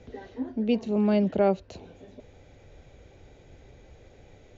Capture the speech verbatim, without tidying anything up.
битва майнкрафт